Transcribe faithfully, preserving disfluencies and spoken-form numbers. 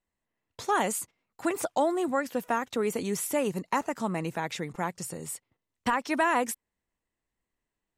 Plus, Quince only works with factories that use safe and ethical manufacturing practices. Pack your bags